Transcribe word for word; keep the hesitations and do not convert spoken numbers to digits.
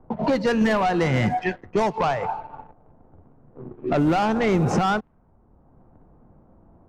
के चलने वाले हैं, क्यों पाए? अल्लाह ने इंसान